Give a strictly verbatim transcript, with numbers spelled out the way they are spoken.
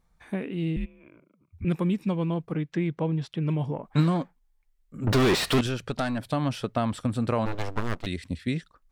і непомітно воно пройти повністю не могло. Ну, дивись, тут же ж питання в тому, що там сконцентровано дуже багато їхніх військ,